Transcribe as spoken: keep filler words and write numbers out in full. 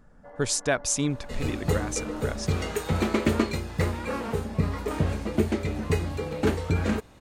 Her step seemed to pity the grass at her breast.